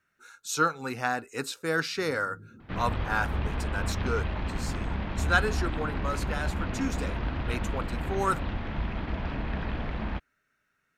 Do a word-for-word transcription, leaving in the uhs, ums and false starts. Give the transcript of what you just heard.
certainly had its fair share of athletes, and that's good to see. So that is your Morning Buzzcast for Tuesday, May twenty-fourth.